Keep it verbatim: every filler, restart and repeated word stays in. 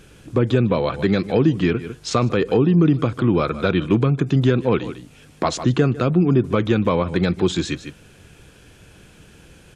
Bagian bawah dengan oli gear sampai oli melimpah keluar dari lubang ketinggian oli. Pastikan tabung unit bagian bawah dengan posisi